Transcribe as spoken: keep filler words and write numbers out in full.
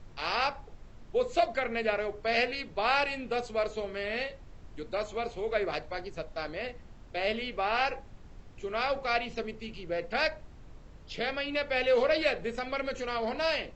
आप वो सब करने जा रहे हो। पहली बार इन दस वर्षों में, जो दस वर्ष हो गए भाजपा की सत्ता में, पहली बार चुनाव कार्य समिति की बैठक छह महीने पहले हो रही है। दिसंबर में चुनाव होना है,